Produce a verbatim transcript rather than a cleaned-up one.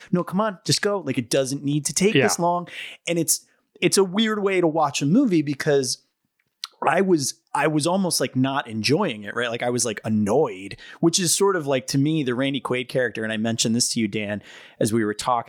no, come on, just go. Like, it doesn't need to take yeah. this long. And it's, it's a weird way to watch a movie because I was, I was almost like not enjoying it, right? Like I was like annoyed, which is sort of like, to me, the Randy Quaid character. And I mentioned this to you, Dan, as we were talking,